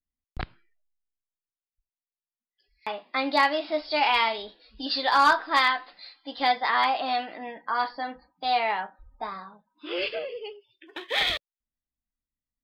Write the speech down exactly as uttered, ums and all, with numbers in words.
Hi, I'm Gabby's sister Abby. You should all clap because I am an awesome pharaoh. Bow.